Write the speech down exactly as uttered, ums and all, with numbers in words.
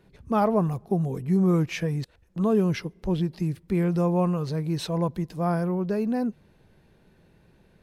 Már vannak komoly gyümölcsei, nagyon sok pozitív példa van az egész alapítványról, de innen